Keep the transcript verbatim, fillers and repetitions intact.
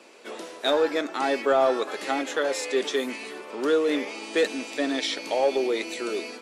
Elegant eyebrow with the contrast stitching, really fit and finish all the way through.